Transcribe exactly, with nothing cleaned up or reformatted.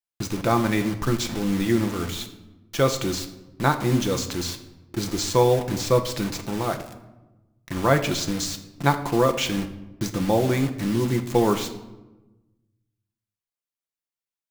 is the dominating principle in the universe. Justice, not injustice, is the soul and substance of life. And righteousness, not corruption, is the molding and moving force